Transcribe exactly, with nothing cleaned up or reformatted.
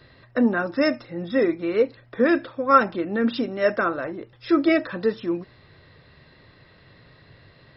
나제 텐즈게 별 토강게 남시 내단라 슈게 칸드중